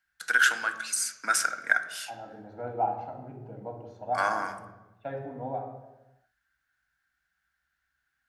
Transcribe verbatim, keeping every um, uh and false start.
باتريك شون مايكلز مثلا يعني. انا بالنسبه لي بعشقه جدا برضه الصراحه اه. يعني، شايفه ان هو